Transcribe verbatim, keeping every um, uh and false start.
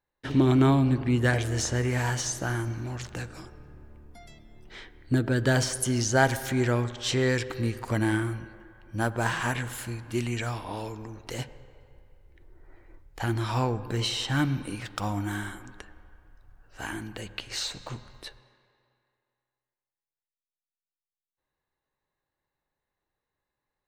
مهمانان بی درد سری هستند مردگان، نه به دستی ظرفی را چرک می کنند، نه به حرفی دلی را آلوده. تنها به شمعی قانند و اندکی سکوت.